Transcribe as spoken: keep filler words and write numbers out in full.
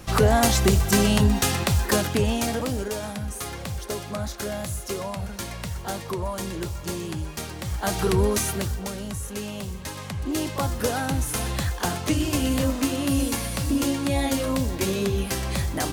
Каждый день, как первый раз, чтоб наш костер, огонь любви, от грустных мыслей не погас. А ты люби, меня люби, нам